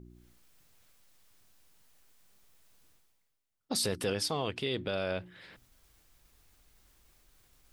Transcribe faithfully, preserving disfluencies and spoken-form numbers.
Ah, c'est intéressant, ok, bah,